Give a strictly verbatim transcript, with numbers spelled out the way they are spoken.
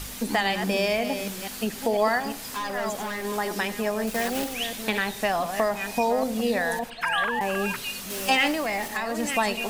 that I did before I was on like my healing journey, and I failed for a whole year. I, and I knew it. I was just like,